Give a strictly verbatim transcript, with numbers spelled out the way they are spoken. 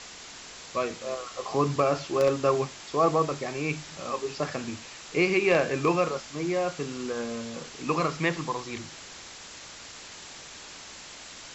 طيب آه، خد بقى السؤال دوت سؤال برضك يعني ايه آه، بنسخن بيه. ايه هي اللغة الرسمية في ال- اللغة الرسمية في البرازيل؟